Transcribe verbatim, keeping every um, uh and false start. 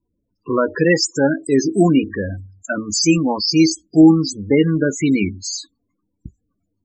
La cresta és única, amb cinc o sis punts ben definits.